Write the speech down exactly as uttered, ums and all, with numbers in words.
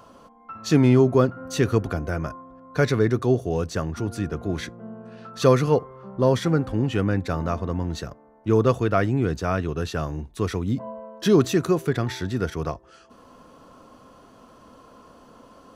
性命攸关，切克不敢怠慢，开始围着篝火讲述自己的故事。小时候，老师问同学们长大后的梦想，有的回答音乐家，有的想做兽医，只有切克非常实际地说道：